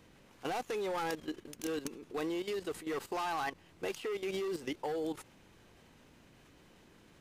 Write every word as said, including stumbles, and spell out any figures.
Another thing you want to do is when you use the, your fly line, make sure you use the old